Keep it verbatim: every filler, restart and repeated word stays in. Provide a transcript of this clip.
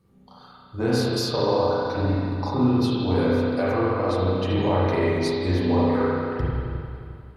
This song concludes with "Ever present to our gaze is wonder."